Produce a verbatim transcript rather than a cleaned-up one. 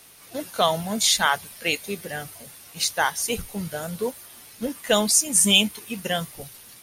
Um cão manchado preto e branco está circundando um cão cinzento e branco.